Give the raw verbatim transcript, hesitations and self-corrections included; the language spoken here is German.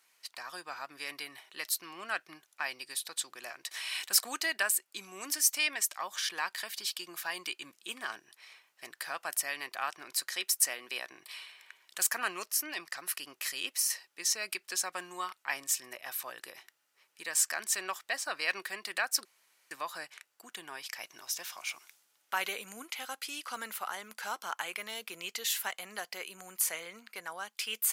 Darüber haben wir in den letzten Monaten einiges dazugelernt. Das Gute, das Immunsystem ist auch schlagkräftig gegen Feinde im Innern, wenn Körperzellen entarten und zu Krebszellen werden. Das kann man nutzen im Kampf gegen Krebs, bisher gibt es aber nur einzelne Erfolge. Wie das Ganze noch besser werden könnte, dazu diese Woche gute Neuigkeiten aus der Forschung. Bei der Immuntherapie kommen vor allem körpereigene, genetisch veränderte Immunzellen, genauer T-Zellen,